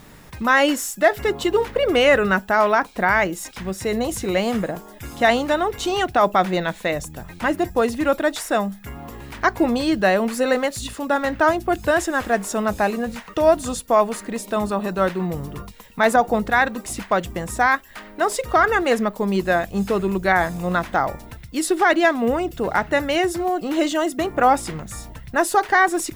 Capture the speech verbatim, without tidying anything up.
Mas deve ter tido um primeiro Natal lá atrás, que você nem se lembra, que ainda não tinha o tal pavê na festa, mas depois virou tradição. A comida é um dos elementos de fundamental importância na tradição natalina de todos os povos cristãos ao redor do mundo. Mas ao contrário do que se pode pensar, não se come a mesma comida em todo lugar no Natal. Isso varia muito, até mesmo em regiões bem próximas. Na sua casa se